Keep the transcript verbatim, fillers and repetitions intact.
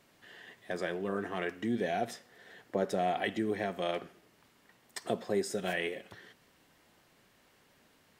as I learn how to do that. But uh, I do have a, a place that I